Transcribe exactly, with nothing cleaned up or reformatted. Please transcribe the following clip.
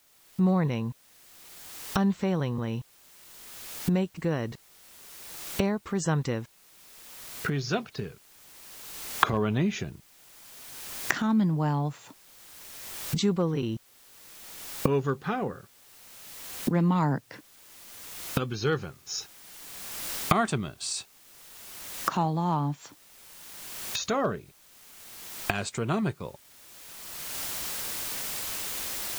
morning, unfailingly, make good, heir presumptive, presumptive, coronation, commonwealth, jubilee, overpower, remark, observance, Artemis, call off, starry, astronomical.